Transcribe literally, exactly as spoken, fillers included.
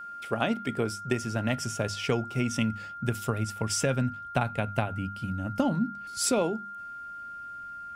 right? Because this is an exercise showcasing the phrase for seven, taka, tadi, kina, tom. So